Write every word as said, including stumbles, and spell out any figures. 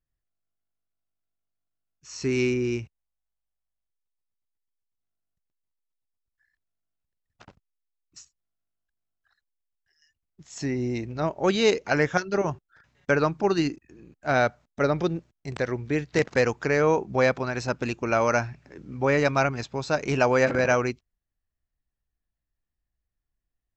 Sí, sí, no. Oye, Alejandro, perdón por, di- ah, perdón por interrumpirte, pero creo voy a poner esa película ahora. Voy a llamar a mi esposa y la voy a ver ahorita.